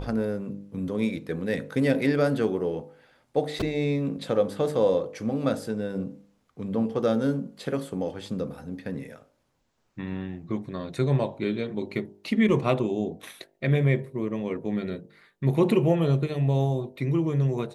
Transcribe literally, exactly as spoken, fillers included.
하는 운동이기 때문에 그냥 일반적으로 복싱처럼 서서 주먹만 쓰는 운동보다는 체력 소모가 훨씬 더 많은 편이에요. 음, 그렇구나. 제가 막 예전 뭐 이렇게 티비로 봐도 엠엠에이 프로 이런 걸 보면은 뭐 겉으로 보면은 그냥 뭐 뒹굴고 있는 것